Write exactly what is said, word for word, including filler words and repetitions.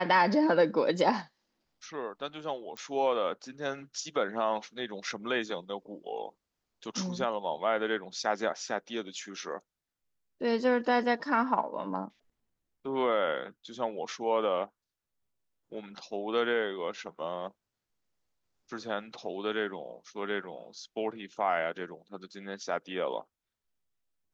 大这样的国家。是，但就像我说的，今天基本上是那种什么类型的股就出现嗯，了往外的这种下降、下跌的趋势。对，就是大家看好了嘛。对，就像我说的，我们投的这个什么，之前投的这种说这种 Spotify 啊这种，它就今天下跌了。